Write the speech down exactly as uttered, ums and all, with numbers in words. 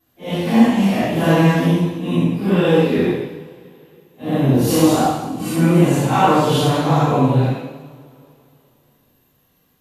Ehkä, ehkä italiakin niin kyllä löytyy semmoista, mielestäni arvostusta kahden